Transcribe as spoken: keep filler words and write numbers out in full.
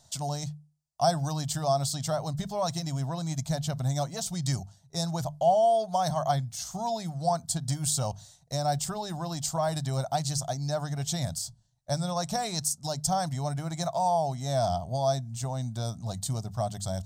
I really, truly, honestly try. When people are like, Andy, we really need to catch up and hang out. Yes, we do. And with all my heart, I truly want to do so. And I truly, really try to do it. I just, I never get a chance. And then they're like, hey, it's like time. Do you want to do it again? Oh, yeah. Well, I joined uh, like two other projects I have.